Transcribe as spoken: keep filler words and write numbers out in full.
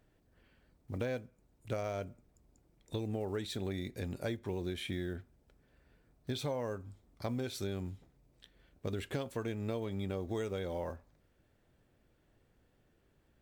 My dad died a little more recently in April of this year. It's hard. I miss them, but there's comfort in knowing, you know, where they are.